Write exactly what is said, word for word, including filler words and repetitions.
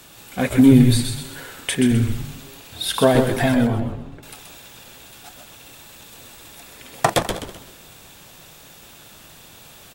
I can use to scribe the panel.